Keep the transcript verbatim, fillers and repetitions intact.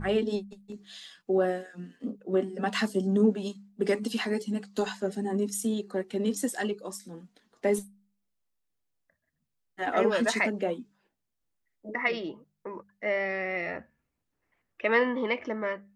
عالي و... والمتحف النوبي بجد في حاجات هناك تحفة. فأنا نفسي كان نفسي أسألك أصلا، كنت عايزة أروح ايوه، ده الشتاء حقيقي، الجاي. ده حقيقي. آه كمان هناك لما